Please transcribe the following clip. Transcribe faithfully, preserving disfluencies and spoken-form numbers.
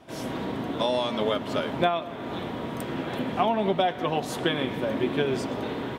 All on the website. Now, I want to go back to the whole spinning thing, because